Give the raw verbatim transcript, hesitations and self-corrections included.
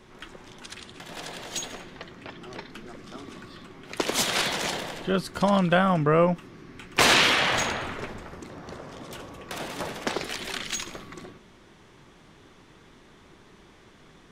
Just calm down, bro.